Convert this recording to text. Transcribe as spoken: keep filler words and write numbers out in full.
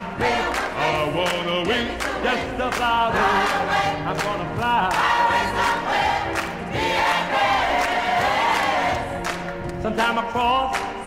I wanna win, just a fly away. I'm gonna fly away somewhere, me and Paris. Sometime across